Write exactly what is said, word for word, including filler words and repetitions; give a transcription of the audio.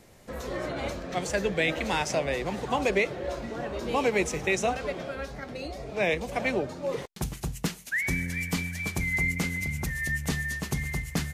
Mas você é do bem, que massa, velho. Vamos, vamos beber? Bora beber. Vamos beber de certeza? Bora beber, vai ficar bem. É, vou ficar bem louco.